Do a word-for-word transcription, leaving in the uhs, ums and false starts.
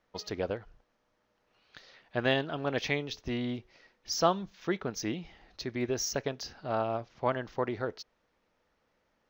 together. And then I'm going to change the sum frequency to be this second uh, four hundred forty hertz.